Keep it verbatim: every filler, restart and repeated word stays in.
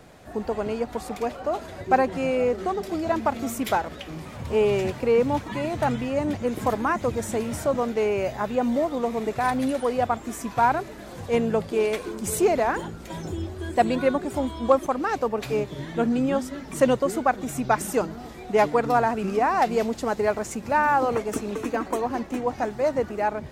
junto con ellos, por supuesto, para que todos pudieran participar. Eh, creemos que también el formato que se hizo, donde había módulos donde cada niño podía participar en lo que quisiera, también creemos que fue un buen formato, porque los niños se notó su participación de acuerdo a las habilidades. Había mucho material reciclado, lo que significan juegos antiguos tal vez, de tirar